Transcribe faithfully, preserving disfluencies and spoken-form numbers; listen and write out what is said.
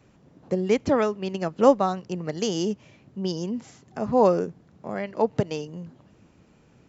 The literal meaning of lobang in Malay means a hole or an opening.